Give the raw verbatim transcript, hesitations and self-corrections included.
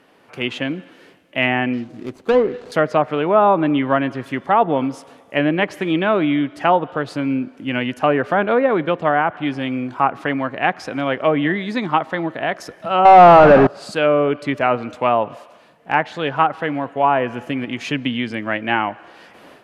application. And it's great, it starts off really well, and then you run into a few problems, and the next thing you know, you tell the person, you know, you tell your friend, oh yeah, we built our app using Hot Framework X, and they're like, oh, you're using Hot Framework X? Oh, that is so two thousand twelve. Actually, Hot Framework Y is the thing that you should be using right now.